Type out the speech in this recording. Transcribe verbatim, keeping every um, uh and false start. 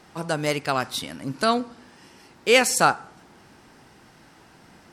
da América Latina. Então, essa